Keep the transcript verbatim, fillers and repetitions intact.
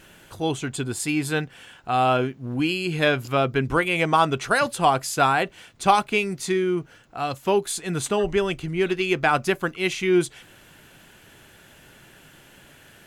closer to the season. Uh, we have uh, been bringing him on the Trail Talk side, talking to uh, folks in the snowmobiling community about different issues.